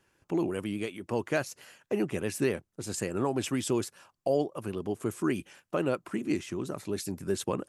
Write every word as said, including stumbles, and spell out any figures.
below wherever you get your podcasts, and you'll get us there. As I say, an anonymous resource, all available for free. Find out previous shows after listening to this one